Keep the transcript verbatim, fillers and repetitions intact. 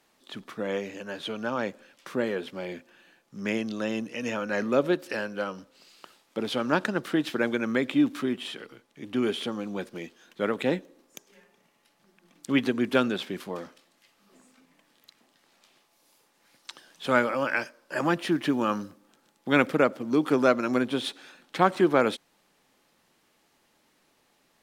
to pray. And I, so now I pray as my main lane anyhow, and I love it. And um, but so I'm not going to preach, but I'm going to make you preach, do a sermon with me. Is that okay? Yeah. We did, we've done this before. So I, I, I want you to, um, we're going to put up Luke eleven. I'm going to just talk to you about a